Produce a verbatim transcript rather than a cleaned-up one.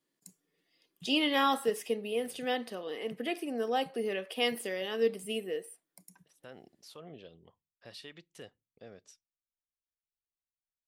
Gene analysis can be instrumental in predicting the likelihood of cancer and other diseases. Sen sormayacaksın mı? Her şey bitti. Evet.